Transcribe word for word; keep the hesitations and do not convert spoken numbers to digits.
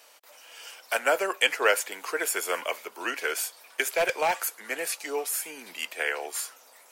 Another interesting criticism of the Brutus is that it lacks minuscule scene details.